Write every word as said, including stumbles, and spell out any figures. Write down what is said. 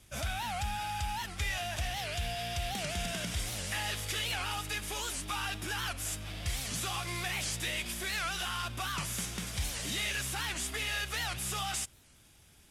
Hören wir hin! Elf Krieger auf dem Fußballplatz sorgen mächtig für Rabatt. Jedes Heimspiel wird zur